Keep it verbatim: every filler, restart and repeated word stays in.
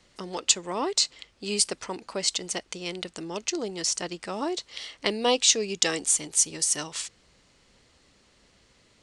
on what to write, use the prompt questions at the end of the module in your study guide, and make sure you don't censor yourself.